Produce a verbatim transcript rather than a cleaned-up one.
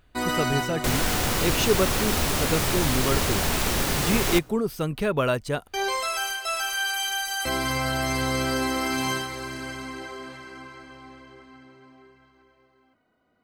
लोकसभेसाठी एकशे बत्तीस सदस्य निवडते, जी एकूण संख्याबळाच्या